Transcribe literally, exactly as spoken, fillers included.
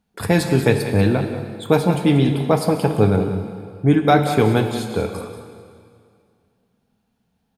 treize rue Vespel, soixante-huit mille trois cent quatre-vingts Muhlbach-sur-Münster